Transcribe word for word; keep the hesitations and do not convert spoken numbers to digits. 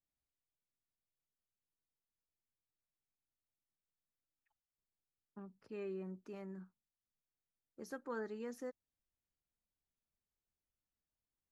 Ok, entiendo. Eso podría ser,